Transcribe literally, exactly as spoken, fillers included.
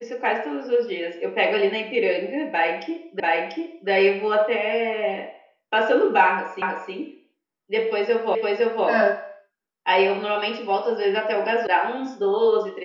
isso quase todos os dias. Eu pego ali na Ipiranga, bike, bike, daí eu vou até passando barra, assim, assim. Depois eu volto, depois eu volto. É. Aí eu normalmente volto às vezes até o gasômetro, dá uns doze,